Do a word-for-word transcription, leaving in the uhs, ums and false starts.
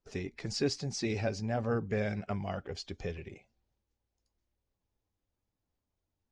Consistency has never been a mark of stupidity.